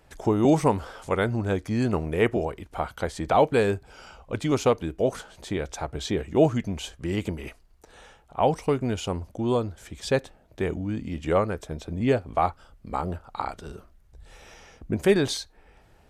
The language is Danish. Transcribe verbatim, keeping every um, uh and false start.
kuriosum, hvordan hun havde givet nogle naboer et par Kristi Dagblade, og de var så blevet brugt til at tapetsere jordhyttens vægge med. Aftrykkene, som Gudrun fik sat derude i et hjørne af Tanzania, var mangeartede. Men fælles